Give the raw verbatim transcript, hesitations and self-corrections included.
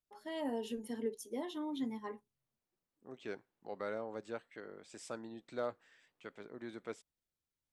Après, euh, je vais me faire le petit-déj hein, en général. Ok. Bon, bah là, on va dire que ces cinq minutes-là, tu vas pas- au lieu de passer